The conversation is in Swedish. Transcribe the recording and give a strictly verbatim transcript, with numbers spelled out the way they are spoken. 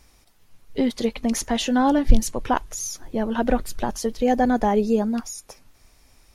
Utryckningspersonalen finns på plats. Jag vill ha brottsplatsutredarna där genast.